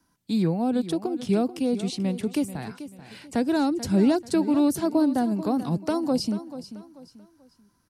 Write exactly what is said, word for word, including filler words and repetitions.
이 용어를 조금 기억해 주시면 좋겠어요. 자, 그럼 전략적으로 사고한다는 건 어떤 것인